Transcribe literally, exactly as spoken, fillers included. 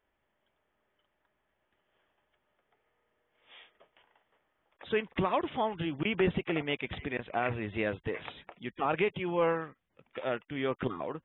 So in Cloud Foundry, we basically make experience as easy as this. You target your uh, to your cloud,